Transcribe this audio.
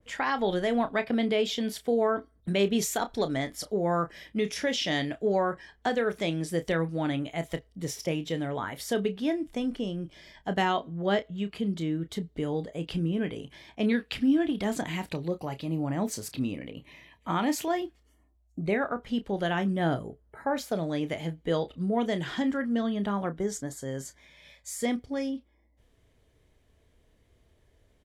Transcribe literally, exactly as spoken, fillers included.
travel? Do they want recommendations for maybe supplements or nutrition or other things that they're wanting at the, the stage in their life? So begin thinking about what you can do to build a community. And your community doesn't have to look like anyone else's community. Honestly, there are people that I know personally that have built more than one hundred million dollars businesses simply